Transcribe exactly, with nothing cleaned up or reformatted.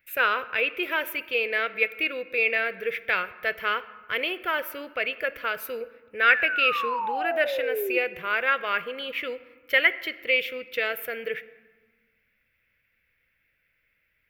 सा ऐतिहासिकेन व्यक्तिरूपेण दृष्टा तथा अनेकासु परिकथासु नाटकेषु दूरदर्शनस्य धारावाहिनीषु चलच्चित्रेषु च सन्दृष्टा।